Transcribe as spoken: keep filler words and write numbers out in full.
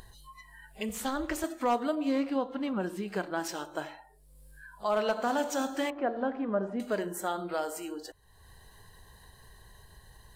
इंसान के साथ प्रॉब्लम यह है कि वो अपनी मर्जी करना चाहता है और अल्लाह ताला चाहते हैं कि अल्लाह की मर्जी पर इंसान राजी हो जाए।